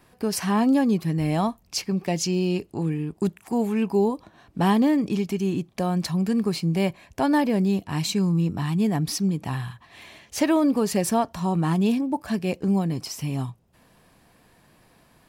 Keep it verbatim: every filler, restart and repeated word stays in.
학교 사 학년이 되네요. 지금까지 울, 웃고 울고 많은 일들이 있던 정든 곳인데 떠나려니 아쉬움이 많이 남습니다. 새로운 곳에서 더 많이 행복하게 응원해 주세요.